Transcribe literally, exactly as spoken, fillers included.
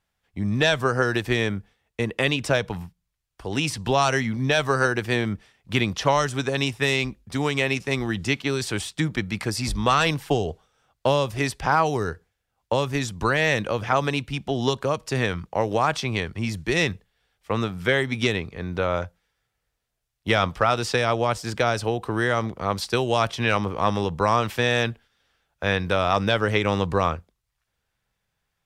You never heard of him in any type of police blotter. You never heard of him getting charged with anything, doing anything ridiculous or stupid, because he's mindful of his power, of his brand, of how many people look up to him, are watching him. He's been from the very beginning. And, uh, yeah, I'm proud to say I watched this guy's whole career. I'm I'm still watching it. I'm a, I'm a LeBron fan, and uh, I'll never hate on LeBron.